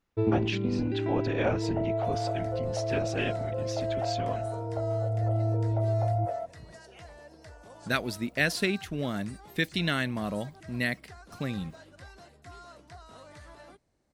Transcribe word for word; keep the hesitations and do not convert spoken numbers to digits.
Anschließend wurde er Syndikus im Dienst derselben Institution. That was the S H one fifty-nine model neck clean.